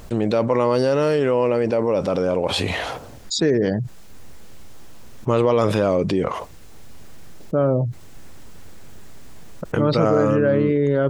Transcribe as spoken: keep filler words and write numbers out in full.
Mitad por la mañana y luego la mitad por la tarde, algo así. Sí. Más balanceado, tío. Claro. No vas a poder ir ahí a